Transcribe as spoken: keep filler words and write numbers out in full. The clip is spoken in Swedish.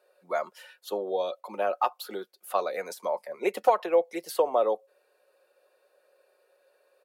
Wham, så kommer det här absolut falla en i smaken. Lite partyrock, lite sommarrock.